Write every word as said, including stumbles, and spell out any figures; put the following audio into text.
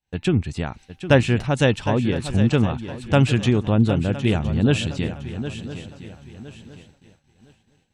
的政治家，但是他在朝野从政啊，当时只有短短的两年的时间。